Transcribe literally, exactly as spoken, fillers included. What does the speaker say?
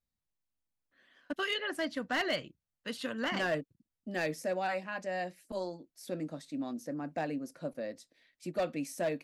I thought you were going to say it's your belly. It's your leg. No, no. So I had a full swimming costume on, so my belly was covered. So you've got to be so